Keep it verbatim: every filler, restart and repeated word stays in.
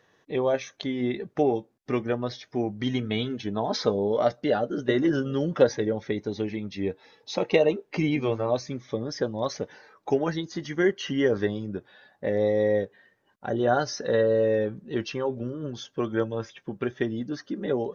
Eu acho que, pô, programas tipo Billy Mandy, nossa, o- as piadas deles nunca seriam feitas hoje em dia. Só que era incrível na nossa infância, nossa, como a gente se divertia vendo. É, aliás, é, eu tinha alguns programas tipo preferidos que, meu,